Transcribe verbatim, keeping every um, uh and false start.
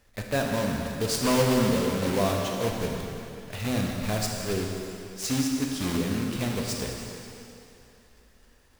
At that moment, the small window in the lodge opened. A hand passed through, seized the key and the candlestick.